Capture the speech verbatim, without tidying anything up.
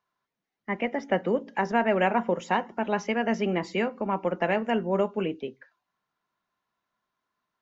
Aquest estatut es va veure reforçat per la seva designació com a portaveu del Buró Polític.